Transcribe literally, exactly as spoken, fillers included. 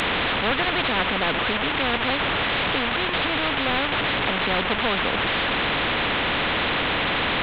We're going to be talking about creepy therapists, increased fear of love, and failed proposals.